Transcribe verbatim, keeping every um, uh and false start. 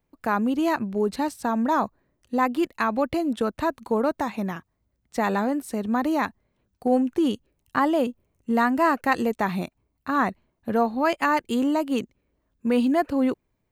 ᱠᱟᱹᱢᱤ ᱨᱮᱭᱟᱜ ᱵᱳझᱟ ᱥᱟᱢᱲᱟᱣ ᱞᱟᱹᱜᱤᱫ ᱟᱵᱚ ᱴᱷᱮᱱ ᱡᱚᱛᱷᱟᱛ ᱜᱚᱲᱚ ᱛᱟᱦᱮᱱᱟ ᱾ ᱪᱟᱞᱟᱣᱮᱱ ᱥᱮᱨᱢᱟ ᱨᱮᱭᱟᱜ ᱠᱚᱢᱛᱤ ᱟᱞᱮᱭ ᱞᱟᱸᱜᱟ ᱟᱠᱟᱫ ᱞᱮ ᱛᱟᱦᱮᱸ ᱟᱨ ᱨᱚᱦᱚᱭ ᱟᱨ ᱤᱨ ᱞᱟᱹᱜᱤᱫ ᱢᱤᱱᱦᱟᱹᱛ ᱦᱩᱭᱩᱜ